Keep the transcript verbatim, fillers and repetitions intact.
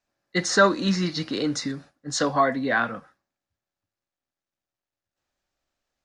It's so easy to get into and so hard to get out of.